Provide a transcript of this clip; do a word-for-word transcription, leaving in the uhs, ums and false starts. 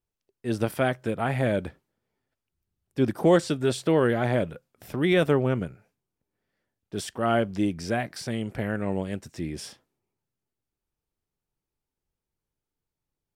is the fact that I had, through the course of this story, I had three other women describe the exact same paranormal entities